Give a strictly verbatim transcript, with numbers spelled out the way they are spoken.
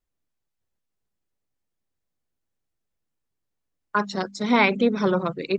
আচ্ছা আচ্ছা, হ্যাঁ এটাই ভালো হবে।